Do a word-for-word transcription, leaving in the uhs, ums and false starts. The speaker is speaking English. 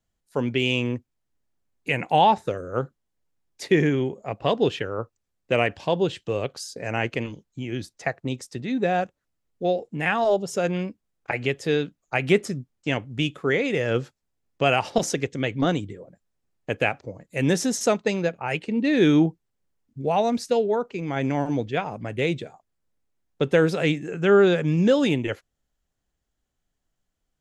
from being an author to a publisher, that I publish books and I can use techniques to do that. Well, now all of a sudden I get to, I get to, you know, be creative, but I also get to make money doing it at that point. And this is something that I can do while I'm still working my normal job, my day job. But there's a, there are a million different